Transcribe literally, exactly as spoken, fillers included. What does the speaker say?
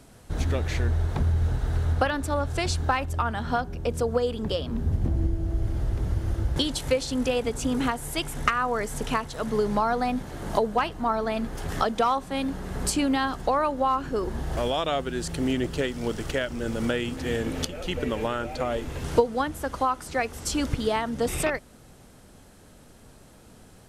structure. But until a fish bites on a hook, it's a waiting game. Each fishing day, the team has six hours to catch a blue marlin, a white marlin, a dolphin, tuna, or a wahoo. A lot of it is communicating with the captain and the mate and keeping the line tight. But once the clock strikes two p m, the search